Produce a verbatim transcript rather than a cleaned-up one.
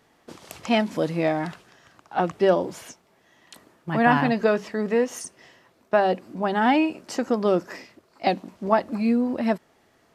pamphlet here of bills. My We're God. not going to go through this, but when I took a look at what you have